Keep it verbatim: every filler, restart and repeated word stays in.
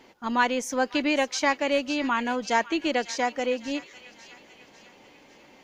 हमारी स्व की भी रक्षा करेगी, मानव जाति की रक्षा करेगी।